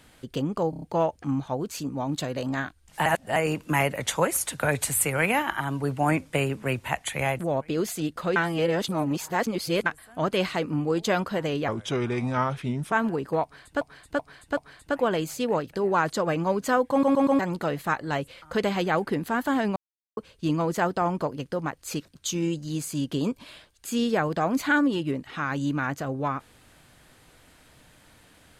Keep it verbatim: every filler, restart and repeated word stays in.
警告過唔好前往敘利亞。Uh, they made a choice to go to Syria. Um, we won't be repatriated. 和表示佢我哋係唔會將佢哋由敘利亞遣返回國。不不不不過，利斯和亦都話，作為澳洲公公公公根據法例，佢哋係有權翻返去澳洲，而澳洲當局亦都密切注意事件。自由黨參議員夏爾馬就話。